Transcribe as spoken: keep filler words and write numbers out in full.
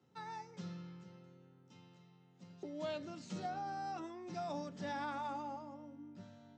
when the sun goes down.